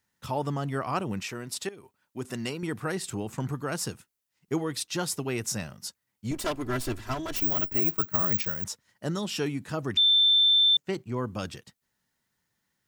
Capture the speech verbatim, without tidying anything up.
Call them on your auto insurance too with the Name Your Price tool from Progressive. It works just the way it sounds. You tell Progressive how much you want to pay for car insurance, and they'll show you coverage fit your budget.